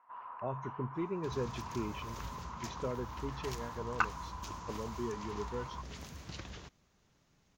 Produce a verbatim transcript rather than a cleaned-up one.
After completing his education, he started teaching economics at Columbia University.